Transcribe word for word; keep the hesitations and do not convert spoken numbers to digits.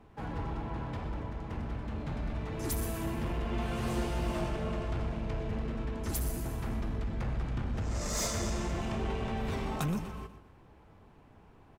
Ano?